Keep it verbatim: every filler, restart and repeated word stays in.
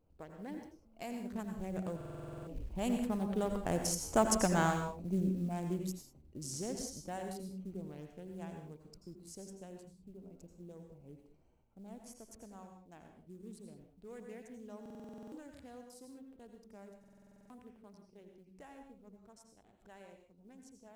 parlement. En we gaan het hebben over Henk van der Klok uit Stadskanaal, die maar liefst zesduizend kilometer, ja dan wordt het goed, zesduizend kilometer gelopen heeft. Vanuit Stadskanaal naar Jeruzalem. Door dertien landen, zonder geld, zonder creditcard, afhankelijk van zijn creativiteit en van de gastvrijheid van de mensen daar.